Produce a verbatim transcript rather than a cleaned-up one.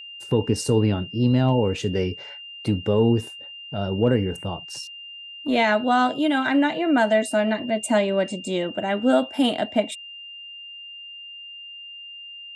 focus solely on email, or should they do both? Uh, what are your thoughts? Yeah, well, you know, I'm not your mother, so I'm not going to tell you what to do, but I will paint a picture